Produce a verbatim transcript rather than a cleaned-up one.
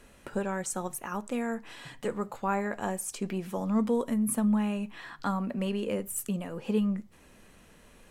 put ourselves out there, that require us to be vulnerable in some way. Um, maybe it's, you know, hitting